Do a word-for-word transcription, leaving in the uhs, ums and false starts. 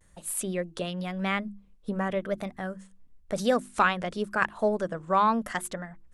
"I see your game, young man," he muttered with an oath, "but you'll find that you've got hold of the wrong customer.